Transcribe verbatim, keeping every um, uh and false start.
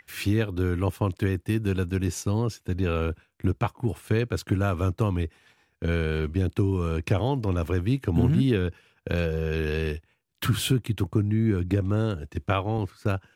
fier de l'enfant que tu as été, de l'adolescent, c'est-à-dire euh, le parcours fait, parce que là, vingt ans, mais euh, bientôt euh, quarante dans la vraie vie, comme on mm-hmm. dit, euh, euh, tous ceux qui t'ont connu, euh, gamin, tes parents, tout ça,